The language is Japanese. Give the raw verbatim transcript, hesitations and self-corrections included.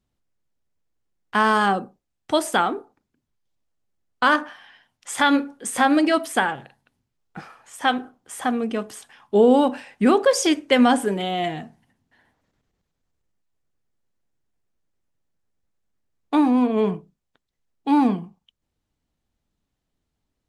아, 보쌈? 아, 삼, 삼겹살. 삼, 삼겹살. 오,よく知ってますね。うんうんうん。うん。